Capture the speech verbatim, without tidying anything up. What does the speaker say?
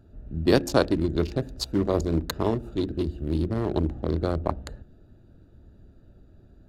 Derzeitige Geschäftsführer sind Karl Friedrich Weber und Holger Back.